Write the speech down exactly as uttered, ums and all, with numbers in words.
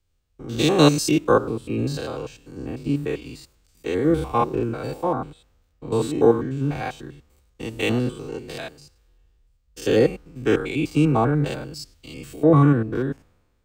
Galaxy purposely cells in the nineteen fifties, they were populated by farms, mostly orchards and pastures, and dens within the dense. Today, there are eighteen modern dens and four hundred